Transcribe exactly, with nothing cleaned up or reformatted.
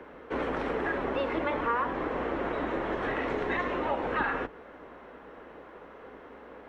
ดีขึ้นไหมคะ